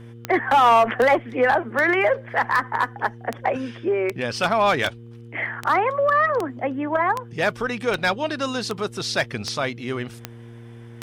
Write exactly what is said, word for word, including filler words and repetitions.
Oh, bless you. That's brilliant. Thank you. Yeah, so how are you? I am well. Are you well? Yeah, pretty good. Now, what did Elizabeth the Second say to you in